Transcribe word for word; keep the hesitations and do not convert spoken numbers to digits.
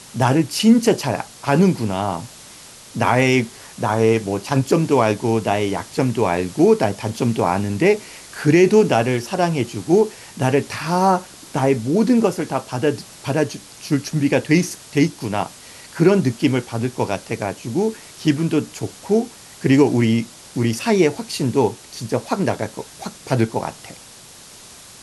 나를 진짜 잘 아는구나. 나의 나의 뭐 장점도 알고 나의 약점도 알고 나의 단점도 아는데 그래도 나를 사랑해주고 나를 다 나의 모든 것을 다 받아 받아줄 준비가 돼, 있, 돼 있구나. 그런 느낌을 받을 것 같아가지고 기분도 좋고 그리고 우리 우리 사이의 확신도 진짜 확 나갈 거, 확 받을 것 같아.